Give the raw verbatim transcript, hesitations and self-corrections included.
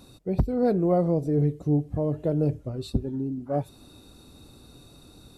Beth yw'r enw a roddir i grŵp o organebau sydd yn unfath?